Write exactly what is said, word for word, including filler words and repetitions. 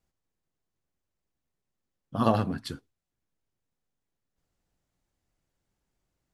아, 맞죠.